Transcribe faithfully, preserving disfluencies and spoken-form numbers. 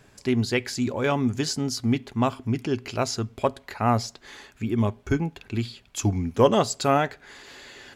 dem Sexy, eurem Wissensmitmach-Mittelklasse-Podcast, wie immer pünktlich zum Donnerstag.